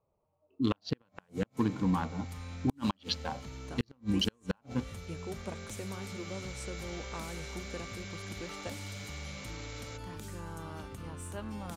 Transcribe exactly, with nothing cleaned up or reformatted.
La seva talla policromada, una majestat, és el Museu d'Art de... Jakou praxi máš zhruba za sebou a jakou terapii poskytuješ teď? Tak já jsem